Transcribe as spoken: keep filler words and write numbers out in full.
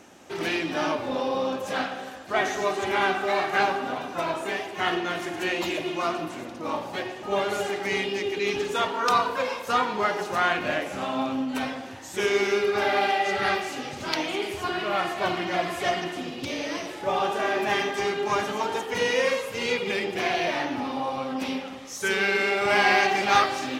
Clean the water, fresh water now for health, not profit. Cannons are clean, one to profit. Boilers are clean, you can eat as a profit. Some workers ride eggs on the sewage. Last pumping over seventy years. Brought an end to poison water fears. Evening, day and morning. Sewage and oxygen.